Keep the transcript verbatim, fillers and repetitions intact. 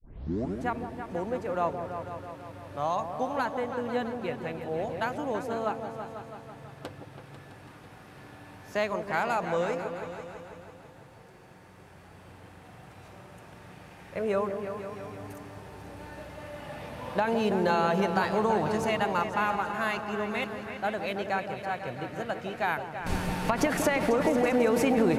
một trăm bốn mươi triệu đồng. Đó cũng là tên tư nhân biển thành phố, đang rút hồ sơ ạ. Xe còn khá là mới. Em Hiếu đang nhìn uh, hiện tại ô đô của chiếc xe đang là ba vạn hai ki lô mét, đã được en i ca kiểm tra kiểm định rất là kỹ càng. Và chiếc xe cuối cùng em Hiếu xin gửi